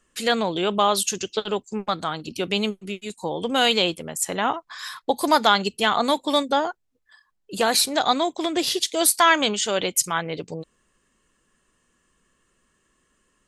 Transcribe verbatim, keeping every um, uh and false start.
plan oluyor. Bazı çocuklar okumadan gidiyor. Benim büyük oğlum öyleydi mesela. Okumadan gitti. Yani anaokulunda ya şimdi anaokulunda hiç göstermemiş öğretmenleri bunu.